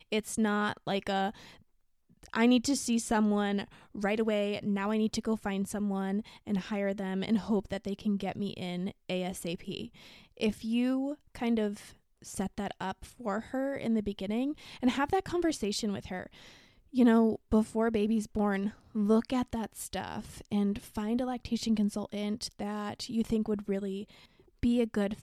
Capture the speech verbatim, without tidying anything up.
It's not like a, I need to see someone right away. Now I need to go find someone and hire them and hope that they can get me in ASAP. If you kind of set that up for her in the beginning and have that conversation with her, you know, before baby's born, look at that stuff and find a lactation consultant that you think would really be a good